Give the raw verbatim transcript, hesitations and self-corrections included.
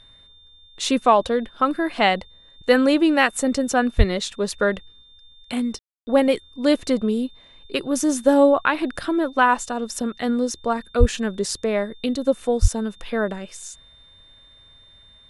She faltered, hung her head, then leaving that sentence unfinished, whispered, "And when it lifted me, it was as though I had come at last out of some endless black ocean of despair into the full sun of paradise."